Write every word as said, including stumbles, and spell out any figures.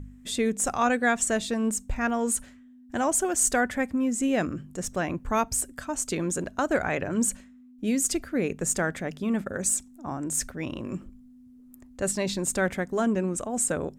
shoots, autograph sessions, panels, and also a Star Trek museum displaying props, costumes, and other items used to create the Star Trek universe on screen. Destination Star Trek London was also